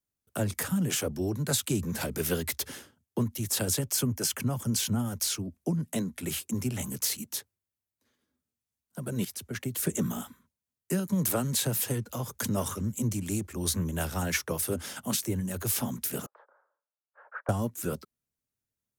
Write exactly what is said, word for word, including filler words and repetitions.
Alkalischer Boden das Gegenteil bewirkt und die Zersetzung des Knochens nahezu unendlich in die Länge zieht. Aber nichts besteht für immer. Irgendwann zerfällt auch Knochen in die leblosen Mineralstoffe, aus denen er geformt wird. Staub wird